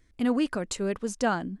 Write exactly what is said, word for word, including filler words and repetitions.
In a week or two it was done.